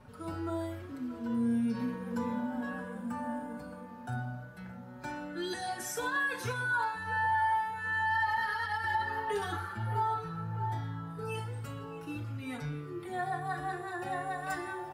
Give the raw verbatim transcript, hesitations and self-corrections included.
có mấy người đi lệ xóa cho em được không những kỷ niệm đã